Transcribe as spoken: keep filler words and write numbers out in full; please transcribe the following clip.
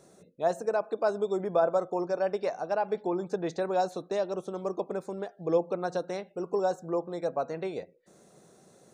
Guys अगर आपके पास भी कोई भी बार बार कॉल कर रहा है, ठीक है, अगर आप भी कॉलिंग से डिस्टर्ब गाइस होते हैं, अगर उस नंबर को अपने फोन में ब्लॉक करना चाहते हैं, बिल्कुल गाइस ब्लॉक नहीं कर पाते हैं, ठीक है।